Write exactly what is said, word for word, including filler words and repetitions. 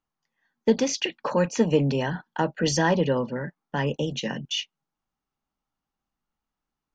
The District Courts of India are presided over by a judge.